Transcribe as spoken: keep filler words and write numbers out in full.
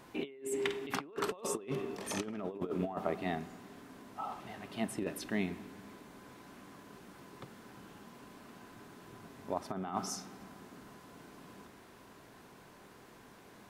is, if you look closely, zoom in a little bit more if I can. Oh man, I can't see that screen. Lost my mouse.